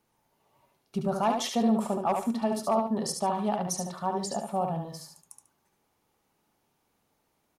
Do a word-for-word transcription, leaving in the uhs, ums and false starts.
Die Bereitstellung von Aufenthaltsorten ist daher ein zentrales Erfordernis.